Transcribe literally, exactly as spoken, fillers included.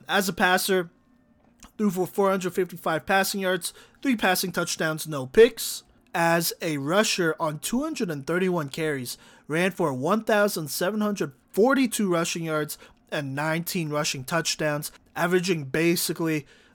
As a passer, threw for four hundred fifty-five passing yards, three passing touchdowns, no picks. As a rusher, on two hundred thirty-one carries, ran for one thousand seven hundred forty-two rushing yards and nineteen rushing touchdowns, averaging basically